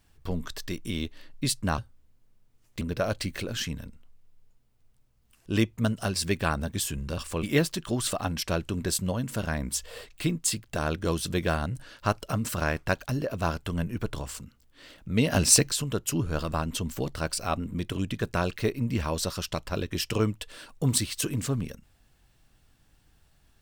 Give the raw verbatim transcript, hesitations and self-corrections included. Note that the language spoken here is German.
punkt de ist nach der Artikel erschienen. Lebt man als Veganer gesünder? Die erste Großveranstaltung des neuen Vereins Kinzigtal Goes Vegan hat am Freitag alle Erwartungen übertroffen. Mehr als sechshundert Zuhörer waren zum Vortragsabend mit Rüdiger Dahlke in die Hausacher Stadthalle geströmt, um sich zu informieren.